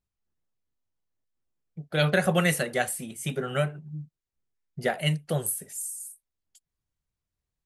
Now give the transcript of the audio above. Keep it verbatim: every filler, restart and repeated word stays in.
La cultura japonesa, ya sí, sí, pero no. Ya, entonces.